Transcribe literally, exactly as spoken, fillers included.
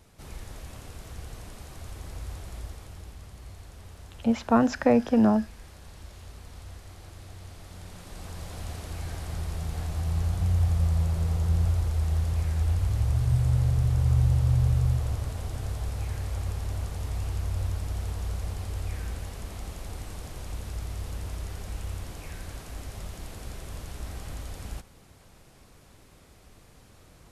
Испанское кино.